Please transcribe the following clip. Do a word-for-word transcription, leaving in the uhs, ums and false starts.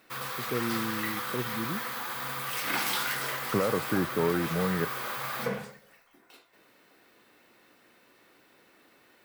es el Call of Duty. Claro, sí, soy muy